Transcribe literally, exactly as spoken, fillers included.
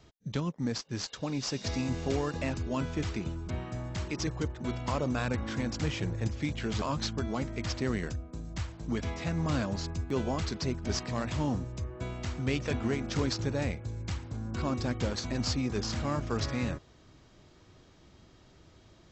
Don't miss this twenty sixteen Ford F one fifty. It's equipped with automatic transmission and features Oxford white exterior. With ten miles, you'll want to take this car home. Make a great choice today. Contact us and see this car firsthand.